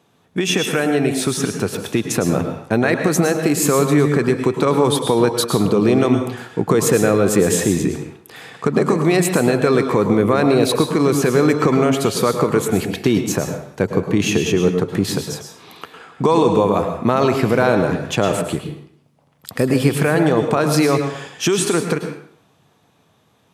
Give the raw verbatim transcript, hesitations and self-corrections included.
Više Franjenih susreta s pticama, a najpoznatiji se odviju kad je putovao Spoletskom dolinom u kojoj se nalazi Asizi. Kod nekog mjesta nedaleko od Mevanija skupilo se veliko mnoštvo svakovrsnih ptica, tako piše životopisac. Golubova, malih vrana, čavki. Kad ih je Franjo opazio, žustro tr...